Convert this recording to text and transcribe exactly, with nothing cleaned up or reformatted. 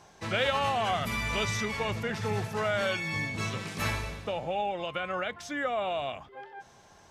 They are the Superficial Friends, the whole of anorexia.